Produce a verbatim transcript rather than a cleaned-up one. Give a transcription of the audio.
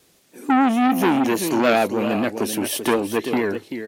Who was using this lab when the necklace was still lit here?